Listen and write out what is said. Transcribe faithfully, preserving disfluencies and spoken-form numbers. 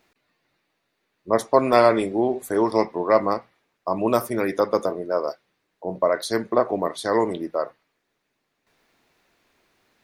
No es pot negar a ningú fer ús del programa amb una finalitat determinada, com per exemple comercial o militar.